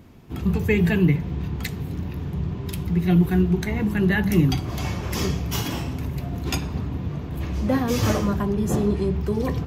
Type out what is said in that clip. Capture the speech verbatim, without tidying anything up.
untuk vegan deh. Tipikal bukan bukanya bukan daging ini. Dan kalau makan di sini itu